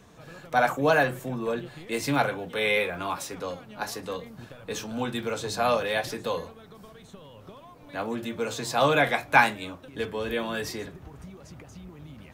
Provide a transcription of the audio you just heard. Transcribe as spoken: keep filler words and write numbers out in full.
para jugar al fútbol y encima recupera, no, hace todo, hace todo. Es un multiprocesador, eh, hace todo. La multiprocesadora castaño, le podríamos decir.